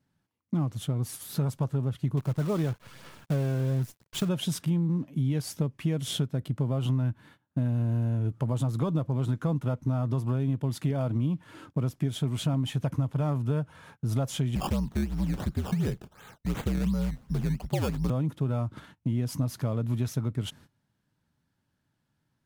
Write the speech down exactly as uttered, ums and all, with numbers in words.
No, to trzeba roz, rozpatrywać w kilku kategoriach. E, przede wszystkim jest to pierwszy taki poważny, e, poważna zgoda, poważny kontrakt na dozbrojenie polskiej armii. Po raz pierwszy ruszamy się tak naprawdę z lat sześćdziesiątych dwudziestego pierwszego wieku. Dostajemy, będziemy kupować broń, która jest na skalę dwudziestego pierwszego